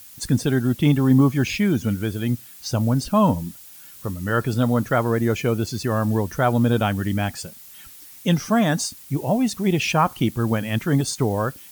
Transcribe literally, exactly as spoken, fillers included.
It's considered routine to remove your shoes when visiting someone's home. From America's number one travel radio show, this is your R M World Travel Minute. I'm Rudy Maxa. In France, you always greet a shopkeeper when entering a store